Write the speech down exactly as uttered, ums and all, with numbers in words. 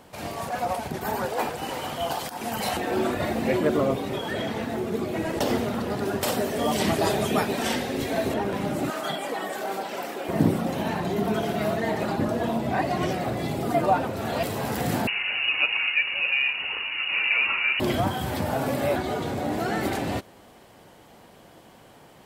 Wait loh.